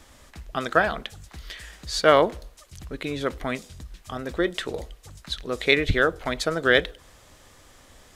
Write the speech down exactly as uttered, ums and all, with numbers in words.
on the ground. So we can use a point on the grid tool. So located here, points on the grid.